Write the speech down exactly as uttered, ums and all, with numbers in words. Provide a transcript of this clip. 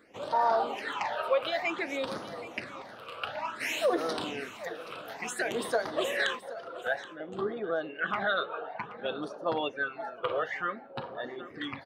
Um, what do you think of you? Restart, restart, restart. Best memory when when Mustafa was in the washroom and we three